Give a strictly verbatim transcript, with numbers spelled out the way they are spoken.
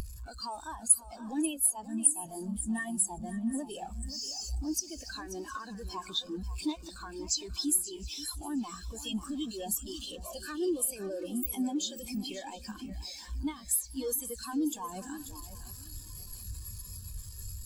or call us at one eight seven seven, nine seven, Livio. Once you get the Karman out of the packaging, connect the Karman to your P C or Mac with the included U S B cable. The Karman will say loading and then show the computer icon. Next, you will see the Karman drive on drive.